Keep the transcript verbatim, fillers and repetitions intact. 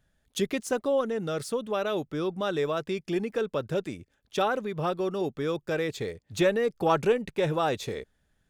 ચિકિત્સકો અને નર્સો દ્વારા ઉપયોગમાં લેવાતી ક્લિનિકલ પદ્ધતિ ચાર વિભાગોનો ઉપયોગ કરે છે જેને ક્વાડ્રેન્ટ કહેવાય છે.